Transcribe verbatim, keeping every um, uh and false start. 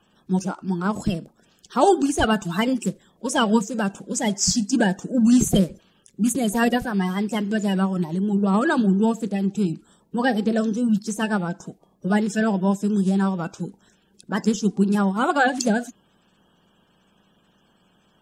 motho monga kgwebo ha o buisa batho hantle o sa gofe batho o sa cheat batho o buise business ha o tla tsamaya hantle hampe batla ba rona le molo ha ona molo o feta ntho eno mo ka ketela o ntse o itse ka batho go ba le fela go ba o fe moriana go batho ba tle shopong ya go ha ba ka ba fitla ba